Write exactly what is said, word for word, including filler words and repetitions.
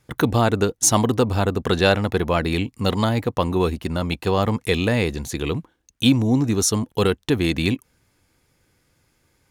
വിക് ഭാരത്, സമൃദ്ധ ഭാരത് പ്രചാരണ പരിപാടിയിൽ നിർണായക പങ്ക് വഹിക്കുന്ന മിക്കവാറും എല്ലാ ഏജൻസികളും ഈ മൂന്ന് ദിവസം ഒരൊറ്റ വേദിയിൽ